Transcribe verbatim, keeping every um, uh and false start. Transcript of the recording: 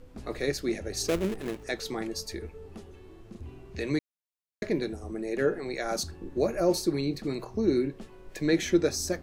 Okay, so we have a seven and an x minus two. Then we go to the second denominator and we ask, what else do we need to include to make sure the second